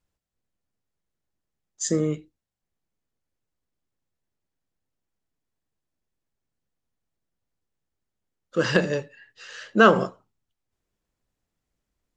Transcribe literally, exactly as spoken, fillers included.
Sim. Não,